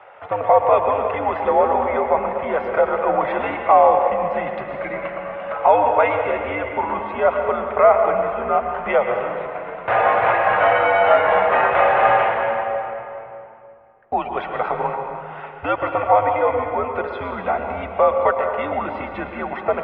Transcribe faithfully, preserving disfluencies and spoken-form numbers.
سمخوا په بل کې وسلوالو یو وختي عسکر وژلي او پنځه یې ټپي کړي او اروپایي اتحادیې پر روسیه خپل پراخ بندیزونه بیا غځوي. اوس بشپړه خبرونه. د پښتونخوا ملي او میګون تر سیوري لاندې په کوټه کې ولسي جرګې غوښتنه